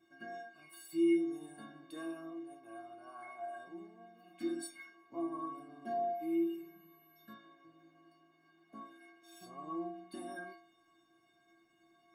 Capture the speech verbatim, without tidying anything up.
I'm feeling down and out, I just wanna be something.